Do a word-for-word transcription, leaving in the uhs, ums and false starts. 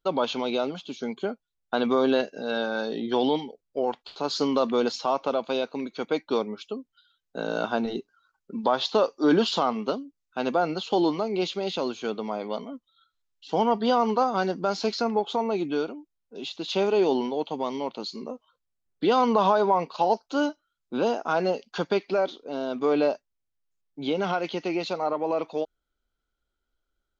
da başıma gelmişti çünkü. Hani böyle e, yolun ortasında böyle sağ tarafa yakın bir köpek görmüştüm. E, hani başta ölü sandım. Hani ben de solundan geçmeye çalışıyordum hayvanı. Sonra bir anda hani ben seksen doksanla gidiyorum. İşte çevre yolunda, otobanın ortasında. Bir anda hayvan kalktı ve hani köpekler e, böyle yeni harekete geçen arabaları